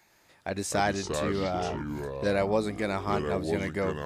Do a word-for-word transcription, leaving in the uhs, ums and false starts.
I decided, I decided to, uh, to uh, that I wasn't going to hunt. I was going to go